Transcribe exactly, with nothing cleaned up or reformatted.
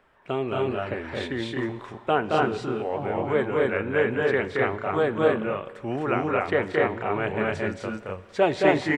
当然很辛苦，但是我们为了人类的健康，为了土壤的健康，我们很值得。像信息